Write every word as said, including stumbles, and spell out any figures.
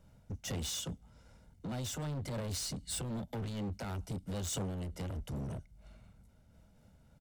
successo, ma i suoi interessi sono orientati verso la letteratura.